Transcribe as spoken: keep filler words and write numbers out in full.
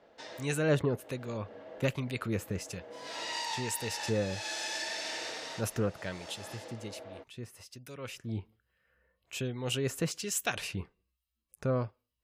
Niezależnie od tego, w jakim wieku jesteście. Czy jesteście nastolatkami, czy jesteście dziećmi, czy jesteście dorośli, czy może jesteście starsi. To